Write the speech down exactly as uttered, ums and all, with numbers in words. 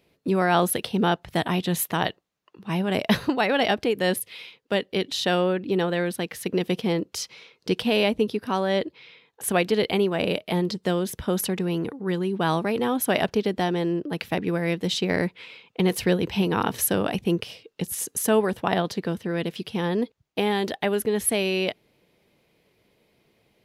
U R Ls that came up that I just thought, why would I, why would I update this? But it showed, you know, there was like significant decay, I think you call it. So I did it anyway. And those posts are doing really well right now. So I updated them in like February of this year and it's really paying off. So I think it's so worthwhile to go through it if you can. And I was going to say,